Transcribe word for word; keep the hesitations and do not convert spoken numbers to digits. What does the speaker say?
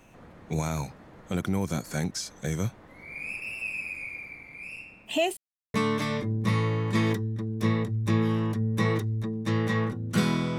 Wow. I'll ignore that, thanks, Ava. Here's